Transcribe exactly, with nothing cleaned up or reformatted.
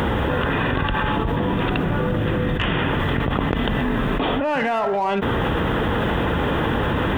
I got one.